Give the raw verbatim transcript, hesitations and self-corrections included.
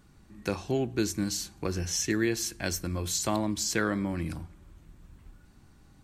The whole business was as serious as the most solemn ceremonial.